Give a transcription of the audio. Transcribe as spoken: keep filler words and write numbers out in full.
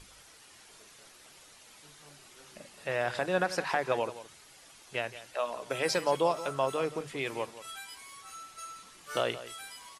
آه، خلينا نفس الحاجة برضه، يعني اه بحيث الموضوع الموضوع يكون فير برضه. طيب